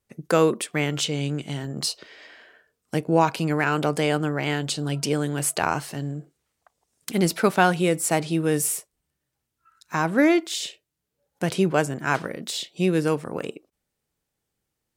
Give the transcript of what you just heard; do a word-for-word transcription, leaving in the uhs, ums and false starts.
goat ranching and like walking around all day on the ranch and like dealing with stuff. And in his profile, he had said he was average, but he wasn't average. He was overweight.